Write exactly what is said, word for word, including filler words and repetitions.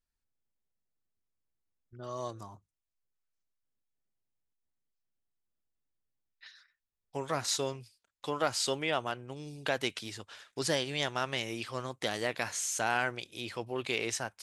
No, no. Con razón, con razón mi mamá nunca te quiso. O sea, que mi mamá me dijo, no te vaya a casar, mi hijo, porque esa